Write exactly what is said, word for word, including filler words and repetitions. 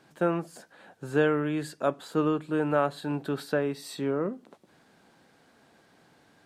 There is absolutely nothing to say, sir.